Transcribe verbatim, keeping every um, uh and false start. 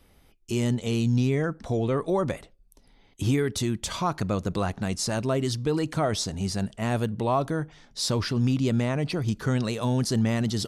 in a near-polar orbit. Here to talk about the Black Knight satellite is Billy Carson. He's an avid blogger, social media manager. He currently owns and manages